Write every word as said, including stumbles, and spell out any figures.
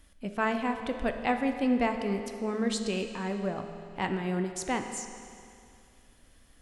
If I have to put everything back in its former state, I will, at my own expense.